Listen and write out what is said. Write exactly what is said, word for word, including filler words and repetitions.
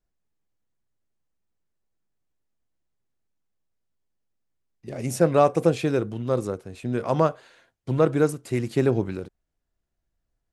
Ya insan rahatlatan şeyler bunlar zaten. Şimdi ama bunlar biraz da tehlikeli hobiler.